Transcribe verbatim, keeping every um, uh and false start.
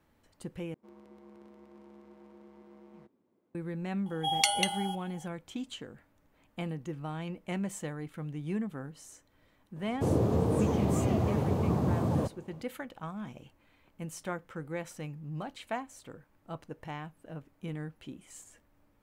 to pay attention. We remember that everyone is our teacher and a divine emissary from the universe, then we can see everything around us with a different eye and start progressing much faster up the path of inner peace.